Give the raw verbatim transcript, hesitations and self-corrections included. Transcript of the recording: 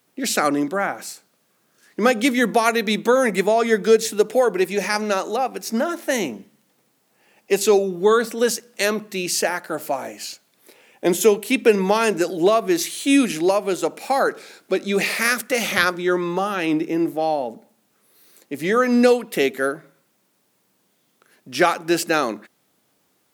you're sounding brass. You might give your body to be burned, give all your goods to the poor, but if you have not love, it's nothing. It's a worthless, empty sacrifice. And so keep in mind that love is huge. Love is a part, but you have to have your mind involved. If you're a note taker, jot this down.